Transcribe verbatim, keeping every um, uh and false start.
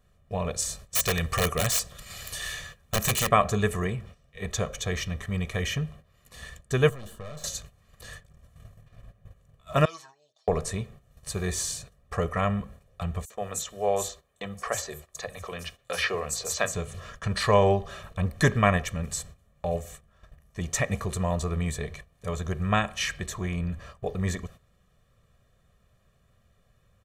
while it's still in progress. And thinking about delivery, interpretation and communication. Delivery first. An overall quality to this programme and performance was impressive technical assurance, a sense of control and good management of the technical demands of the music. There was a good match between what the music was